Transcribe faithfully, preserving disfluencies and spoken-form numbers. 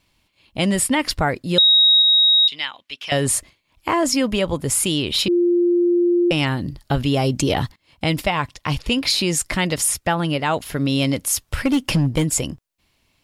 In this next part, you'll Janelle, because as you'll be able to see, she's a fan of the idea. In fact, I think she's kind of spelling it out for me, and it's pretty convincing.